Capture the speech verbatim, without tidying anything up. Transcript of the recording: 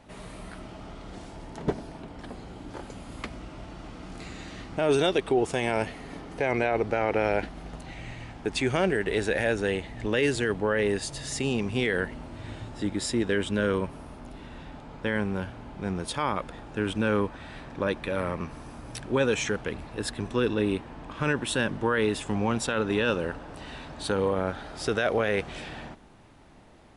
That was another cool thing I found out about uh, the two hundred is it has a laser brazed seam here, so you can see there's no there in the in the top there's no like um, weather stripping. It's completely one hundred percent brazed from one side to the other, so uh, so that way